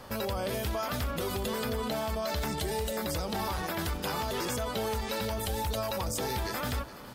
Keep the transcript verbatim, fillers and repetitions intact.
Whatever, no woman will never betray him. Someone, I'm disappointed. Africa, my second.